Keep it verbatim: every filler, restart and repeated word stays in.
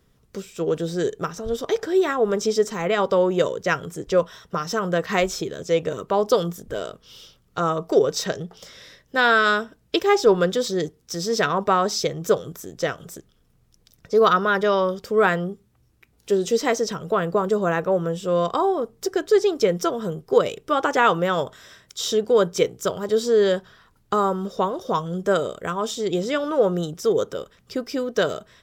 不说，就是马上就说，哎，可以啊，我们其实材料都有，这样子就马上的开启了这个包粽子的呃过程。那一开始我们就是只是想要包咸粽子这样子，结果阿嬷就突然就是去菜市场逛一逛，就回来跟我们说，哦，这个最近减粽很贵，不知道大家有没有吃过减粽？它就是嗯黄黄的，然后是也是用糯米做的 Q Q 的，